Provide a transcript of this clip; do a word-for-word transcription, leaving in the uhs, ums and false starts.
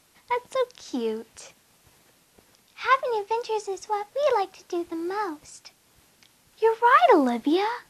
That's so cute. Having adventures is what we like to do the most. You're right, Olivia.